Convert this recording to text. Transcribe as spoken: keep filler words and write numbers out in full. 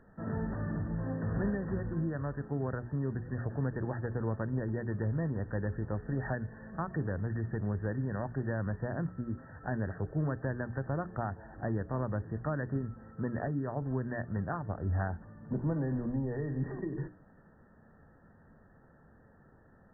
من جهته الناطق الرسمي باسم حكومة الوحدة الوطنية إياد الدهماني أكد في تصريح عقب مجلس وزاري عقد مساء أمس أن الحكومة لم تتلقى أي طلب استقالة من أي عضو من أعضائها. نتمنى أنه النية هذه